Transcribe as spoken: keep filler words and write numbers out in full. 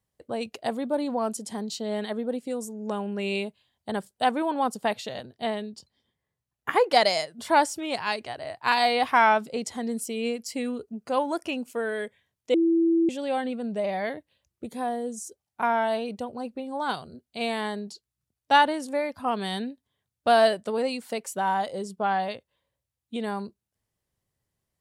like everybody wants attention. Everybody feels lonely, and af- everyone wants affection. And I get it. Trust me, I get it. I have a tendency to go looking for things that usually aren't even there because I don't like being alone. And that is very common. But the way that you fix that is by, you know,